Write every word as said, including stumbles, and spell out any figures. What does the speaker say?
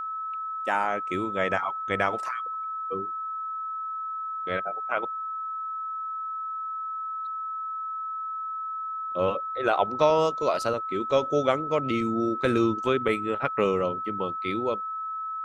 Cha kiểu ngày nào ngày nào cũng thao. Ừ, ngày nào cũng thao. Ờ, ấy là ông có có gọi sao ta, kiểu có cố gắng có điều cái lương với bên hát rờ rồi, nhưng mà kiểu